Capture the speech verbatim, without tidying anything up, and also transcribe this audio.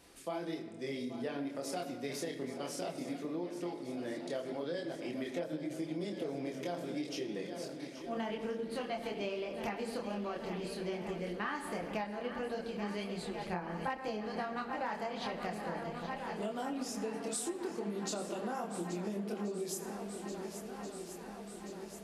Fare degli anni passati, dei secoli passati di prodotto in chiave moderna. Il mercato di riferimento è un mercato di eccellenza. Una riproduzione fedele che ha visto coinvolti gli studenti del master che hanno riprodotto i disegni sul carro, partendo da un'accurata ricerca storica. L'analisi del tessuto è cominciata a Napoli, mentre lo restava.